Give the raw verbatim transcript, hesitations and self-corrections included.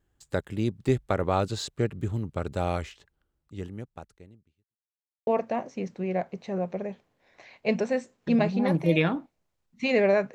تکلیف دہ پروازس پیٹھ بہُن برداشت ییٚلہ مےٚ پتہٕ کنہِ importa si estuviera echado a perder. Entonces, imagínate. ¿En serio? Sí, de verdad.